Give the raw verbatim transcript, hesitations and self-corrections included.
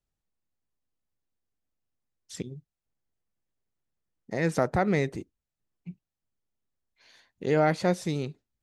Sim, é exatamente. Eu acho assim.